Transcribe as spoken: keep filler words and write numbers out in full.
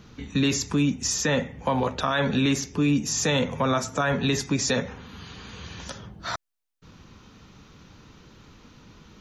l'Esprit Saint. One more time, l'Esprit Saint. One last time, l'Esprit Saint.